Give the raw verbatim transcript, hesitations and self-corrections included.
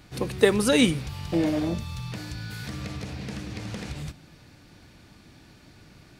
Então o que temos aí? Hum.